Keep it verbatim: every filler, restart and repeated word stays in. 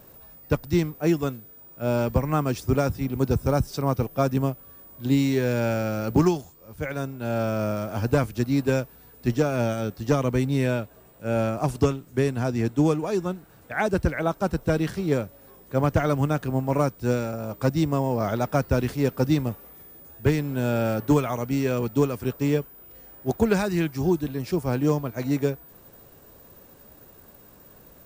تقديم أيضا برنامج ثلاثي لمدة ثلاث سنوات القادمة لبلوغ فعلا أهداف جديدة، تجارة بينية أفضل بين هذه الدول، وأيضا إعادة العلاقات التاريخية. كما تعلم هناك ممرات قديمة وعلاقات تاريخية قديمة بين الدول العربية والدول الأفريقية، وكل هذه الجهود اللي نشوفها اليوم الحقيقة